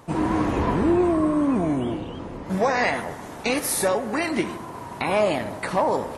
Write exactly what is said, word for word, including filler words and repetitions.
Ooh, wow, it's so windy and cold.